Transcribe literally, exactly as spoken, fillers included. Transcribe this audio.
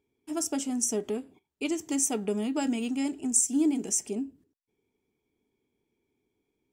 have a special inserter. It is placed subdermally by making an incision in the skin.